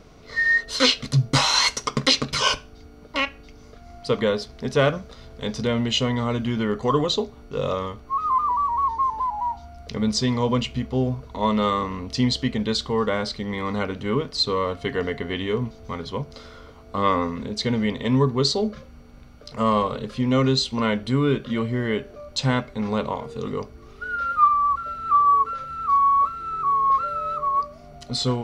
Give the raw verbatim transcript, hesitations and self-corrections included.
What's up, guys? It's Adam, and today I'm going to be showing you how to do the recorder whistle. Uh, I've been seeing a whole bunch of people on um, TeamSpeak and Discord asking me on how to do it, so I figured I'd make a video. Might as well. Um, it's going to be an inward whistle. Uh, if you notice, when I do it, you'll hear it tap and let off. It'll go. So